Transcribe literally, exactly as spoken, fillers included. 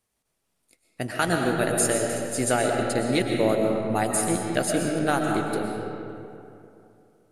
Wenn Hannelore erzählt, sie sei interniert worden, meint sie, dass sie im Internat lebte.